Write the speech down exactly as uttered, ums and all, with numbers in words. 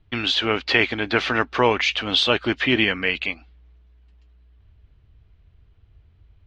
seems to have taken a different approach to encyclopedia making.